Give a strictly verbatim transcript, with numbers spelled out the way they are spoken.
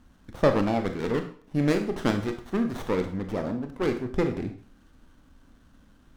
A clever navigator, he made the transit through the Strait of Magellan with great rapidity.